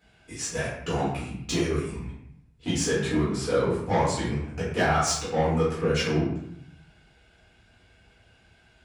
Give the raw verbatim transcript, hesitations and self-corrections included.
"Is that donkey daring?" he said to himself, pausing aghast on the threshold.